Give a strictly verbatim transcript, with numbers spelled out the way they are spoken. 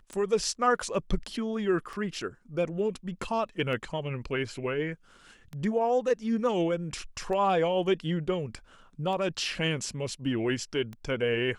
For the Snark's a peculiar creature that won't be caught in a commonplace way. Do all that you know and try all that you don't. Not a chance must be wasted today.